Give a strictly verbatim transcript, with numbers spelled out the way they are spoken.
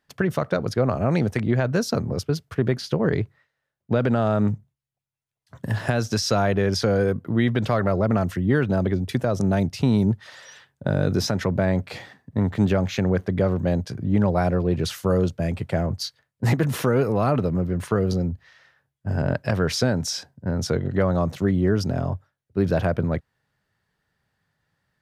It's pretty fucked up what's going on. I don't even think you had this on the list, but it's a pretty big story. Lebanon has decided, so we've been talking about Lebanon for years now, because in two thousand nineteen, uh, the central bank, in conjunction with the government, unilaterally just froze bank accounts. They've been frozen, a lot of them have been frozen uh, ever since. And so going on three years now. I believe that happened like